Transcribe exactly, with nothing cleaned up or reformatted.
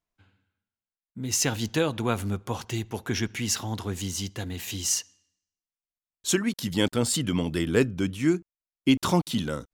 Mes serviteurs doivent me porter pour que je puisse rendre visite à mes fils. Celui qui vient ainsi demander l'aide de Dieu est tranquillin,